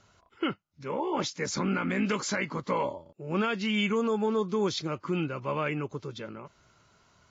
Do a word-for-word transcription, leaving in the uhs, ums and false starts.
どうしてそんなめんどくさいことを。同じ色の者同士が組んだ場合のことじゃな。